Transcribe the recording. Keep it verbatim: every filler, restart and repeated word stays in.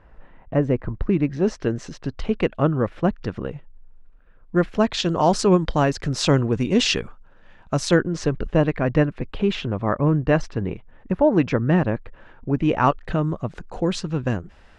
as a complete existence is to take it unreflectively. Reflection also implies concern with the issue, a certain sympathetic identification of our own destiny, if only dramatic, with the outcome of the course of events.